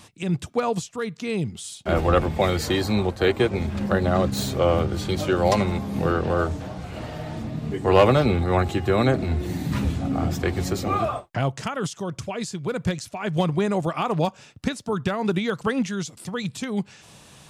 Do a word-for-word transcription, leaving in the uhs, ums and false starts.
in twelve straight games. At whatever point of the season, we'll take it. And right now, it's uh, it seems to be rolling, and we're we're we're loving it, and we want to keep doing it and uh, stay consistent with it. Kyle Connor scored twice in Winnipeg's five one win over Ottawa. Pittsburgh down the New York Rangers three two.